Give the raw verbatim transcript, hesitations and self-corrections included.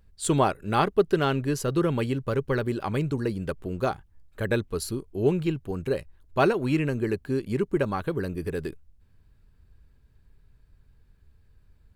சுமார் நாற்பத்து நான்கு சதுர மைல் பரப்பளவில் அமைந்துள்ள இந்தப் பூங்கா, கடல் பசு, ஓங்கில் போன்ற பல உயிரினங்களுக்கு இருப்பிடமாக விளங்குகிறது.